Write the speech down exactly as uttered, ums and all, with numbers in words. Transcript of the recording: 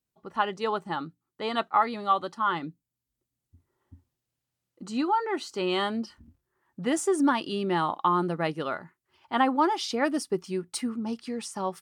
with how to deal with him. They end up arguing all the time. Do you understand? This is my email on the regular, and I want to share this with you to make yourself